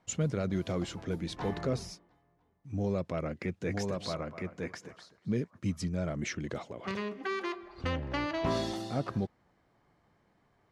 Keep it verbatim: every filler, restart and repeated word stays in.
უსმენთ რადიო თავისუფლების პოდკასტს მოლაპარაკე ტექსტებს. მოლაპარაკე ტექსტებს. მე ბიძინა რამიშვილი გახლავართ. აქ